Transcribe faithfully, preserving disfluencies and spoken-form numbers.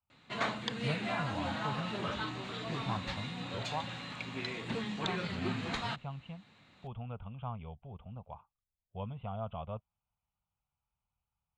沿上往后山路，对上藤和瓜。藤相牵，不同的藤上有不同的瓜。我们想要找到